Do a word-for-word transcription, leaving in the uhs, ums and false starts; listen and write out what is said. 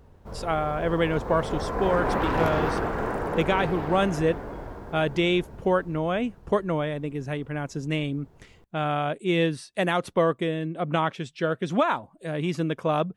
Uh, everybody knows Barstool Sports because the guy who runs it, uh, Dave Portnoy, Portnoy, I think is how you pronounce his name, uh, is an outspoken, obnoxious jerk as well. Uh, he's in the club.